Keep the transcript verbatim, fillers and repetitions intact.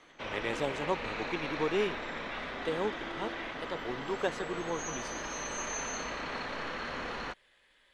মেনেজাৰজনক ভাবুকি নিদিব দেই। তেওঁৰ হাত এটা বন্দুক আছে বুলি মই শুনিছোঁ।